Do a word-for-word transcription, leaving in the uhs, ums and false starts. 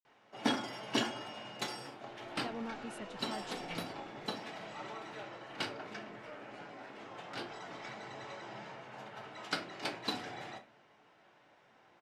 That will not be such a hardship.